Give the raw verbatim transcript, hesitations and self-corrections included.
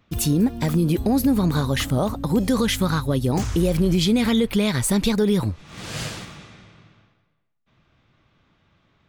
Maritime, avenue du onze novembre à Rochefort, route de Rochefort à Royan et avenue du Général Leclerc à Saint-Pierre-d'Oléron.